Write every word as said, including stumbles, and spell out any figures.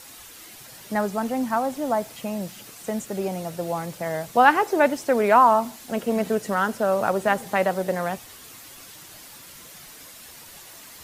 And I was wondering, how has your life changed since the beginning of the war on terror? Well, I had to register with y'all when I came in through Toronto. I was asked if I'd ever been arrested.